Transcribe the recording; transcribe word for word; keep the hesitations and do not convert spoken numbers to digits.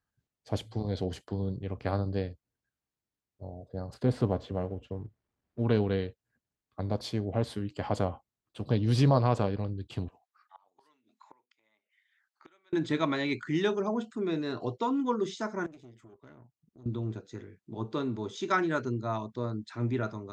사십 분에서 오십 분 이렇게 하는데 어, 그냥 스트레스 받지 말고 좀 오래오래 안 다치고 할 수 있게 하자. 좀 그냥 유지만 하자 이런 느낌으로. 아, 그럼 그렇게. 그러면은 제가 만약에 근력을 하고 싶으면은 어떤 걸로 시작을 하는 게 제일 좋을까요? 운동 자체를. 뭐 어떤 뭐 시간이라든가 어떤 장비라든가.